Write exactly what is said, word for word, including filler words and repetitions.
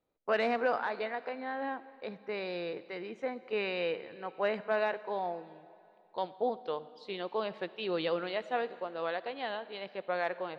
Por ejemplo, allá en la Cañada, este, te dicen que no puedes pagar con, con puntos, sino con efectivo. Ya uno ya sabe que cuando va a la Cañada tienes que pagar con